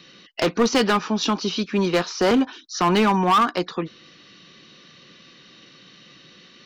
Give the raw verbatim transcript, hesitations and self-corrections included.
Elle possède un fond scientifique universel, sans néanmoins être